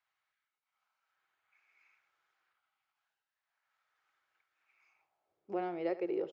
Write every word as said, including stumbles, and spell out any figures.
Bueno, mira, querido